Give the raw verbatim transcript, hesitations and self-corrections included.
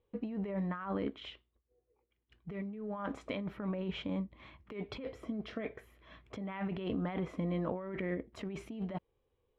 give you their knowledge, their nuanced information, their tips and tricks to navigate medicine in order to receive the